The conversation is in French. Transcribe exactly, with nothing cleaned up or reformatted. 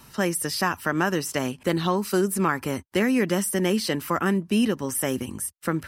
place to shop for Mother's Day than Whole Foods Market. They're your destination for unbeatable savings. From